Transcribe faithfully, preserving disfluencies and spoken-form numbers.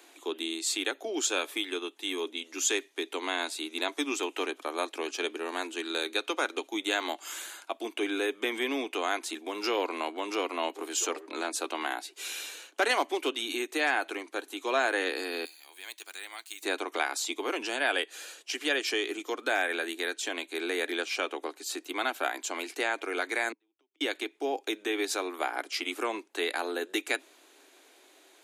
di Siracusa, figlio adottivo di Giuseppe Tomasi di Lampedusa, autore tra l'altro del celebre romanzo Il Gattopardo, a cui diamo appunto il benvenuto, anzi il buongiorno, buongiorno professor Lanza Tomasi. Parliamo appunto di teatro, in particolare eh, ovviamente parleremo anche di teatro classico, però in generale ci piace ricordare la dichiarazione che lei ha rilasciato qualche settimana fa, insomma il teatro è la grande utopia che può e deve salvarci di fronte al decadimento